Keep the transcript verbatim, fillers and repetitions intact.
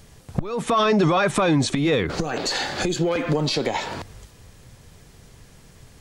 We'll find the right phones for you. Right, who's white, one sugar?